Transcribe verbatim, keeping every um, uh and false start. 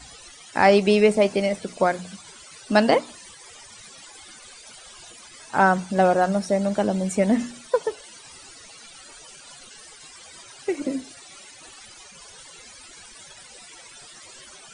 Ahí vives, ahí tienes tu cuarto. ¿Mande? Ah, la verdad no sé, nunca lo mencionas.